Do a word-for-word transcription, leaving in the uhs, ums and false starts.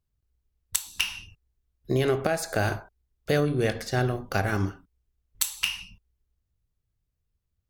Nino Paska pe oywek calo karama.